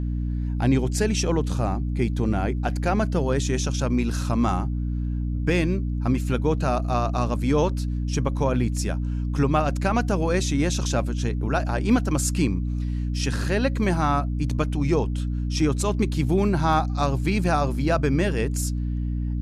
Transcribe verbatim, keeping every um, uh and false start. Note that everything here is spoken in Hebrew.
אני רוצה לשאול אותך, כעיתונאי, עד כמה אתה רואה שיש עכשיו מלחמה בין המפלגות הערביות שבקואליציה? כלומר, עד כמה אתה רואה שיש עכשיו, שאולי, האם אתה מסכים שחלק מההתבטאויות שיוצאות מכיוון הערבי והערבייה במרץ,